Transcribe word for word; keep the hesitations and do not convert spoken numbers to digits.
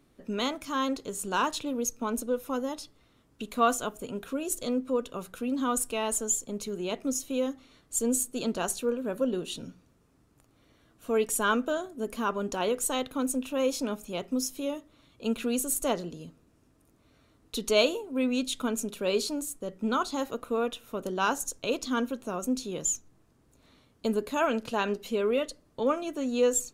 Mankind is largely responsible for that because of the increased input of greenhouse gases into the atmosphere since the Industrial Revolution. For example, the carbon dioxide concentration of the atmosphere increases steadily. Today, we reach concentrations that not have occurred for the last eight hundred thousand years. In the current climate period, only the years